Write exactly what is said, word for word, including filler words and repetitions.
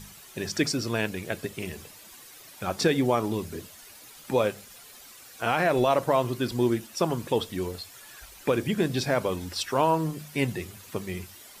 and it sticks its landing at the end. And I'll tell you why in a little bit. But I had a lot of problems with this movie, some of them close to yours. But if you can just have a strong ending for me,